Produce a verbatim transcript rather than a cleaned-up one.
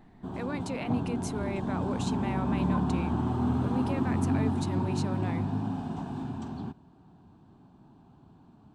It won't do any good to worry about what she may or may not do. When we go back to Overton, we shall know.